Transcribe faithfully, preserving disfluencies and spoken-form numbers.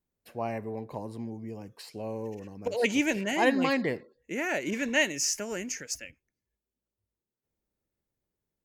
That's why everyone calls the movie like slow and all that. But like stuff. Even then, I didn't like, mind it. Yeah, even then, it's still interesting.